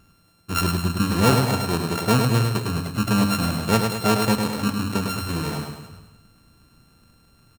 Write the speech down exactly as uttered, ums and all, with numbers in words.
We zullen de dialoog voor de grondrechten in het internationale recht altijd intensiveren.